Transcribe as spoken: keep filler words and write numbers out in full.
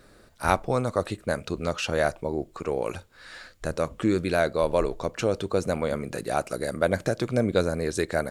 ápolnak, akik nem tudnak saját magukról. Tehát a külvilággal való kapcsolatuk az nem olyan, mint egy átlagembernek, tehát ők nem igazán érzékelnek